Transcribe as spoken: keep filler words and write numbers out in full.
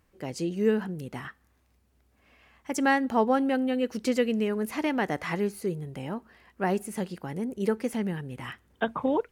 까지 유효합니다. 하지만 법원 명령의 구체적인 내용은 사례마다 다를 수 있는데요. 라이스 서기관은 이렇게 설명합니다. A court